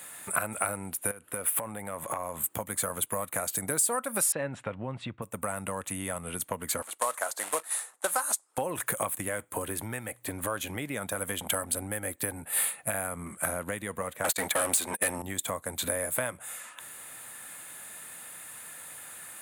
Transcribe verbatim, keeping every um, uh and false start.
and and the, the funding of, of public service broadcasting, there's sort of a sense that once you put the brand R T E on it, it's public service broadcasting. But the vast bulk of the output is mimicked in Virgin Media on television terms and mimicked in um, uh, radio broadcasting terms in, in News Talk and Today F M.